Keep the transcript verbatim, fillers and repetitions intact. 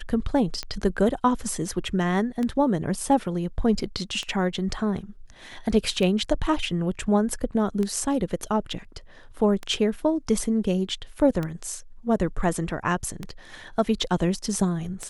complaint to the good offices which man and woman are severally appointed to discharge in time, and exchange the passion which once could not lose sight of its object for a cheerful, disengaged furtherance, whether present or absent, of each other's designs.